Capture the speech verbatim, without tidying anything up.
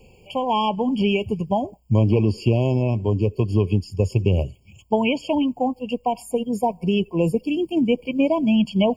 Olá, bom dia, tudo bom? Bom dia, Luciana. Bom dia a todos os ouvintes da C B L. Bom, este é um encontro de parceiros agrícolas. Eu queria entender primeiramente, né, o